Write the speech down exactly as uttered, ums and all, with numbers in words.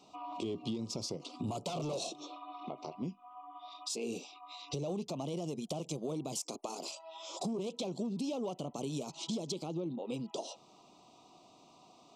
¿Qué piensa hacer? ¡Matarlo! ¿Matarme? Sí, es la única manera de evitar que vuelva a escapar. Juré que algún día lo atraparía y ha llegado el momento.